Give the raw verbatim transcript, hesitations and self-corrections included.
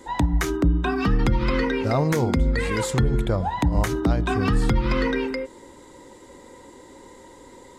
Download J S Ringtone on iTunes.